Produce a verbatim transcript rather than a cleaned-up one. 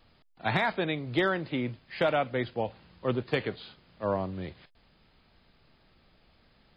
A half inning, guaranteed, shutout baseball, or the tickets are on me.